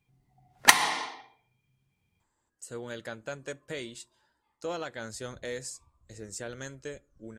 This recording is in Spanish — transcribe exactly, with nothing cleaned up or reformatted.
Según el cantante Page, toda la canción es, esencialmente, una